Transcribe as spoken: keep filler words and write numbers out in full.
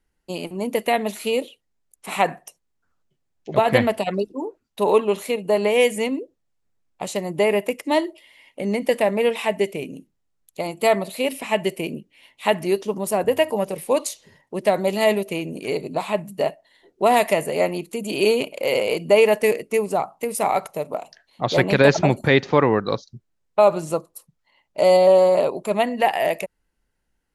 ان انت تعمل خير في حد، وبعد اوكي. ما تعمله تقول له الخير ده لازم عشان الدايرة تكمل ان انت تعمله لحد تاني. يعني تعمل خير في حد تاني، حد يطلب مساعدتك وما ترفضش وتعملها له تاني إيه، لحد ده، وهكذا. يعني يبتدي ايه آه، الدايرة ت- توسع توسع اكتر بقى. عشان يعني انت كده اسمه عملت، paid forward اصلا. اه بالظبط. آه وكمان لا